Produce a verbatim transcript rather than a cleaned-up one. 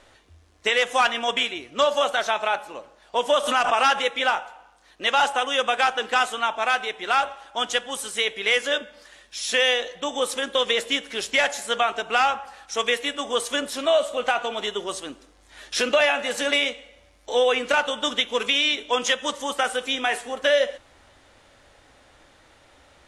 telefoane mobile. Nu a fost așa, fraților. A fost un aparat de epilat. Nevasta lui a băgat în casă un aparat de epilat, a început să se epileze și Duhul Sfânt a vestit că știa ce se va întâmpla și a vestit Duhul Sfânt și nu a ascultat omul de Duhul Sfânt. Și în doi ani de zile a intrat un duc de curvii, a început fusta să fie mai scurtă,